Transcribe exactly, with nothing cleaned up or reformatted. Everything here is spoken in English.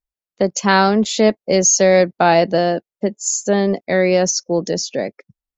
The township is served by the Pittston Area School District.